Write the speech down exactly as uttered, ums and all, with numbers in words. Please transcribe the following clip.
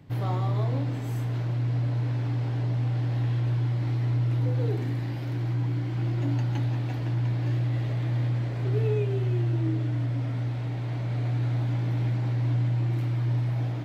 Falls.